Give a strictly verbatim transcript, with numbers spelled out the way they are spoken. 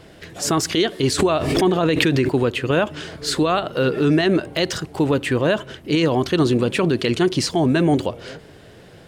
s'inscrire et soit prendre avec eux des covoitureurs, soit euh, eux-mêmes être covoitureurs et rentrer dans une voiture de quelqu'un qui sera au même endroit.